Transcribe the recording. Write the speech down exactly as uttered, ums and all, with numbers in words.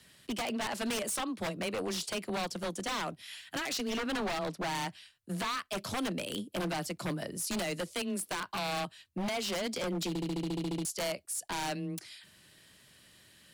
be getting better for me at some point. Maybe it will just take a while to filter down. And actually, we live in a world where that economy, in inverted commas, you know, the things that are measured in G D P statistics, um,